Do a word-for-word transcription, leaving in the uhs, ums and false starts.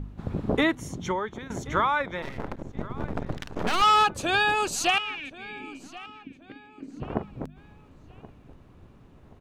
It's George's Drive-In. Not too sad.